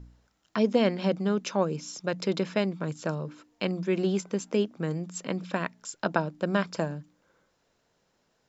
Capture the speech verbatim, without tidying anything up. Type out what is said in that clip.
I then had no choice but to defend myself and release the statements and facts about the matter.